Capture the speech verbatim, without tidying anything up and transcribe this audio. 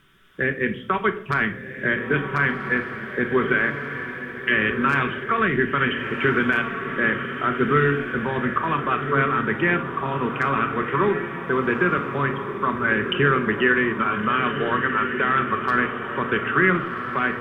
In stoppage time, uh, this time it, it was uh, uh, Niall Scully who finished through the net uh, at the move involving Colin Baswell and again Colin O'Callaghan, which wrote that when they did a point from uh, Kieran McGeary, uh, Niall Morgan and Darren McCurry, but they trailed by